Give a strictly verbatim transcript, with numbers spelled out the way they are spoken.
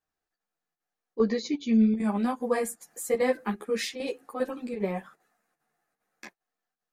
Au-dessus du mur nord-ouest s'élève un clocher quadrangulaire.